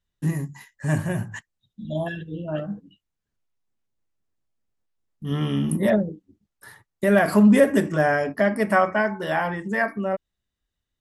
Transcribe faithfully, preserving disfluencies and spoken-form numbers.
Đó, đúng rồi. Ừ, nghĩa, nghĩa là không biết được là các cái thao tác từ A đến Z nó